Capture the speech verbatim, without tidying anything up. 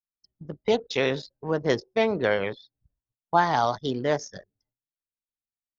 the pictures with his fingers while he listened.